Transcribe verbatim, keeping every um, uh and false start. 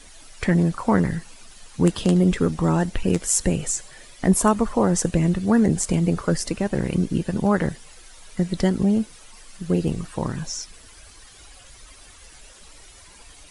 Turning a corner, we came into a broad paved space and saw before us a band of women standing close together in even order, evidently waiting for us.